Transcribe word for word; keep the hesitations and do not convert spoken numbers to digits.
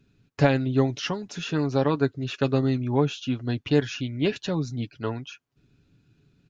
"Ten jątrzący się zarodek nieświadomej miłości w mej piersi nie chciał zniknąć."